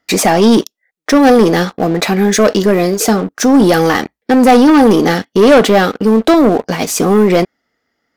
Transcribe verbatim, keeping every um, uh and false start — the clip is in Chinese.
知晓意。中文里呢，我们常常说一个人像猪一样懒，那么在英文里呢，也有这样用动物来形容人。